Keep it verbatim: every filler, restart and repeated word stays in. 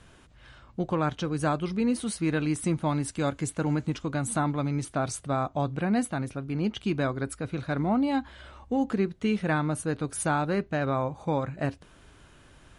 U Kolarčevoj zadužbini su svirali Simfonijski orkestar Umetničkog ansambla Ministarstva odbrane Stanislav Binički i Beogradska filharmonija. U kripti Hrama Svetog Save pevao hor R T